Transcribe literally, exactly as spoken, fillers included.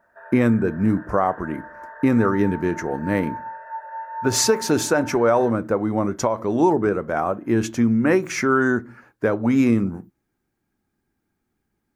in the new property in their individual name. The sixth essential element that we want to talk a little bit about is to make sure that we in